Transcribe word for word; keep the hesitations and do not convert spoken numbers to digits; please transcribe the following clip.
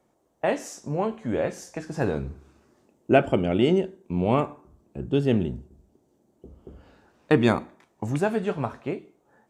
S moins Q S, qu'est-ce que ça donne? La première ligne moins la deuxième ligne. Eh bien, vous avez dû remarquer